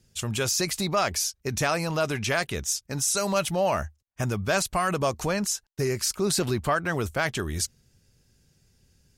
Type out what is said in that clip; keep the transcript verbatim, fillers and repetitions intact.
from just sixty bucks, Italian leather jackets, and so much more. And the best part about Quince, they exclusively partner with factories